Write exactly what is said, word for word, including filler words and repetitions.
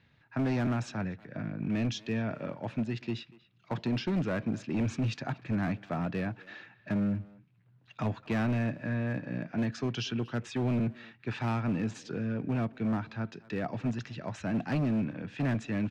haben wir Jan Marsalek, ein Mensch, der offensichtlich auch den schönen Seiten des Lebens nicht abgeneigt war, der ähm, auch gerne äh, an exotische Lokationen gefahren ist, äh, Urlaub gemacht hat, der offensichtlich auch seinen eigenen äh, finanziellen